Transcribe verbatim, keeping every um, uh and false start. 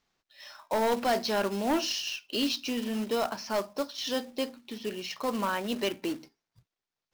Ооба жармуш иш жүзүндө асфальттык шреттик түзүлүшкө маани бербейт.